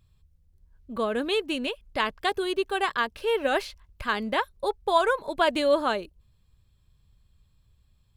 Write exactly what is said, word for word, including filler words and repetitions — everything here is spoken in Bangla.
গরমের দিনে টাটকা তৈরি করা আখের রস ঠাণ্ডা ও পরম উপাদেয় হয়।